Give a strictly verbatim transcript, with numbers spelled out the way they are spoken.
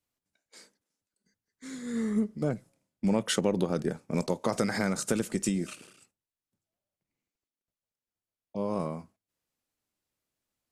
ماشي. مناقشة برضه هادية، انا توقعت ان احنا هنختلف كتير. اه.